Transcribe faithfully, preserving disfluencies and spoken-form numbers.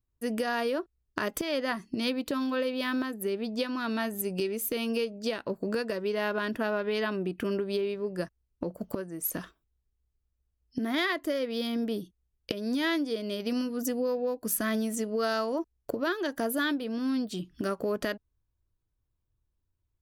gaayo ate era n'ebitongole by'amazzi ebijjamu amazzi ge bisengejja okugagabira abantu ababeera mu bitundu by'ebibuga okukozesa. Naye ate ebyembi, ennyanja eno eri mu buzibu obw'okusaanyizibwawo kubanga kazambi mungi nga kwota